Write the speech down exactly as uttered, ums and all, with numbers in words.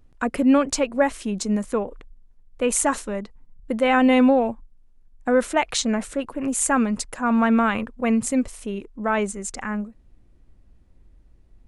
I could not take refuge in the thought. They suffered, but they are no more. A reflection I frequently summon to calm my mind when sympathy rises to anger.